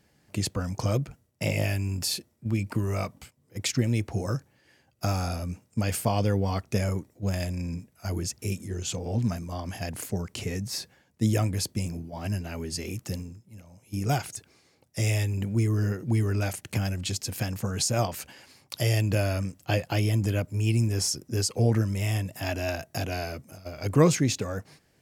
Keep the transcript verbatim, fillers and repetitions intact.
Gay Sperm Club, and we grew up extremely poor. Um, my father walked out when I was eight years old. My mom had four kids, the youngest being one, and I was eight, and, you know, he left. And we were we were left kind of just to fend for ourselves. And um, I, I ended up meeting this this older man at a at a, a grocery store.